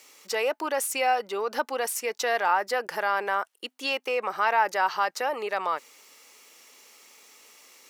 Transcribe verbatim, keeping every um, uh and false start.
जयपुरस्य जोधपुरस्य च राजघराना इत्येते महाराजाः च निरमान्।